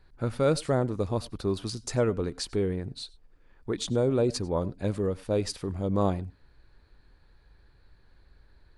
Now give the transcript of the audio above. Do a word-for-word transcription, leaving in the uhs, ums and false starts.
Her first round of the hospitals was a terrible experience, which no later one ever effaced from her mind.